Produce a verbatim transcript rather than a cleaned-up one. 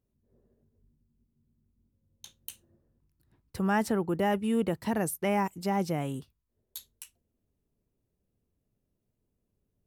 Tumatir guda biyu da karas ɗaya jajaye.